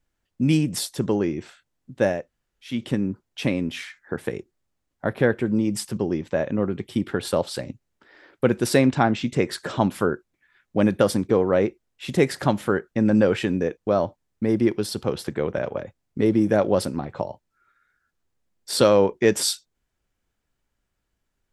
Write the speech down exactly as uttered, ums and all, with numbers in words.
needs to believe that she can change her fate. Our character needs to believe that in order to keep herself sane. But at the same time, she takes comfort when it doesn't go right. She takes comfort in the notion that, well, maybe it was supposed to go that way. Maybe that wasn't my call. So it's